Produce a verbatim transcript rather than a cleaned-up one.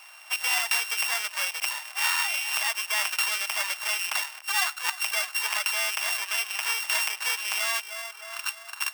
We go out there to celebrate it. I just got the bullet from the crazy. That's to my guns, that's what made me rich, that's what put me on.